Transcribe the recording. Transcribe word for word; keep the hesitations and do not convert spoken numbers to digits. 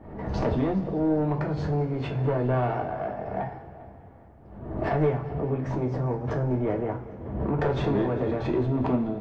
زين وما كرهتش نغني شي وحده على عليها نقول لك سميتها وتغني لي عليها ما كرهتش نقول عليها شي اسم كون